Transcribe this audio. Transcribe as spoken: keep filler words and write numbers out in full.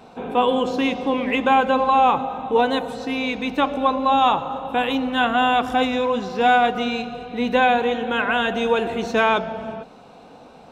فأوصيكم عباد الله ونفسي بتقوى الله، فإنها خير الزاد لدار المعاد والحساب.